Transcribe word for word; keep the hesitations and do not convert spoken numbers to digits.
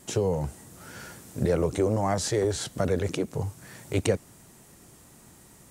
Mucho de lo que uno hace es para el equipo y que